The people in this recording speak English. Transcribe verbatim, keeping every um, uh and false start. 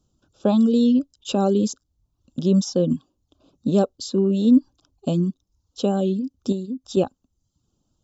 Franklin Charles Gimson, Yap Su Yin and Chia Tee Chiak.